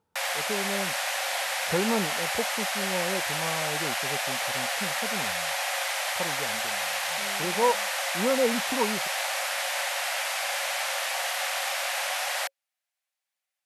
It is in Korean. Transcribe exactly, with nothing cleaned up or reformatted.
어떻게 보면 젊은 포크싱어의 드마에게 있어서 지금 가장 큰 허들이에요. 바로 이게 안 됩니다. 음. 그래서 이 년에 일 킬로그램 이